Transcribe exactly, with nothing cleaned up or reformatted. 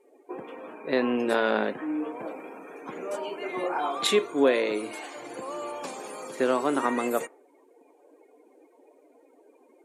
in a cheap way. Si Rocco nakamanggap